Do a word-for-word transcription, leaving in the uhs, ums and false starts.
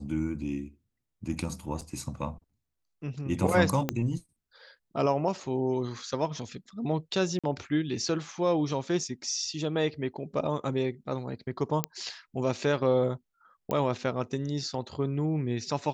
deux, des, des quinze trois, c'était sympa. Mhm. Et t'en fais Ouais, encore c'est- du tennis? alors moi, faut faut savoir que j'en fais vraiment quasiment plus. Les seules fois où j'en fais, c'est que si jamais avec mes compas, ah, mais, pardon, avec mes copains, on va faire, euh, ouais, on va faire un tennis entre nous, mais sans